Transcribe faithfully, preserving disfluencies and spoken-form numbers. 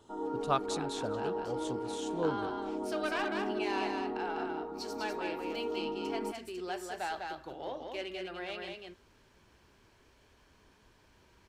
The toxin sounded, also the slogan. So what I'm looking at, uh, just my way of thinking, tends to be less about the goal, getting in the ring and